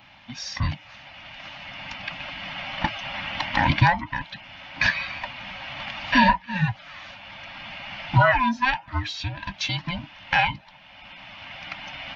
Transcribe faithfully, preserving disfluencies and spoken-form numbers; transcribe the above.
Sim. Obrigado. What is it? Pursuit achievement A.